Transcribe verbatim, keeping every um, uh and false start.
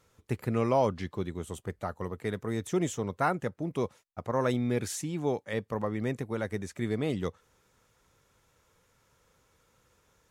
tecnologico di questo spettacolo, perché le proiezioni sono tante, appunto la parola immersivo è probabilmente quella che descrive meglio.